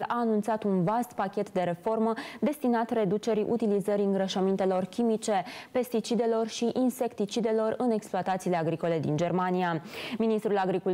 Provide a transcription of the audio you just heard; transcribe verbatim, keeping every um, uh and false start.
a anunțat un vast pachet de reformă destinat reducerii utilizării îngrășămintelor chimice, pesticidelor și insecticidelor în exploatațiile agricole din Germania. Ministrul Agriculturii